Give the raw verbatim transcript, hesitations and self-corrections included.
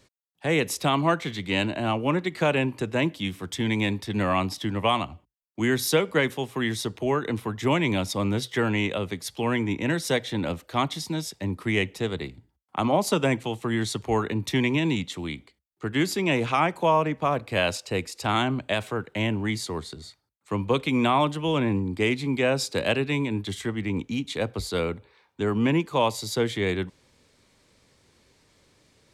Hey, it's Tom Hartridge again, and I wanted to cut in to thank you for tuning in to Neurons to Nirvana. We are so grateful for your support and for joining us on this journey of exploring the intersection of consciousness and creativity. I'm also thankful for your support in tuning in each week. Producing a high-quality podcast takes time, effort, and resources. From booking knowledgeable and engaging guests to editing and distributing each episode, there are many costs associated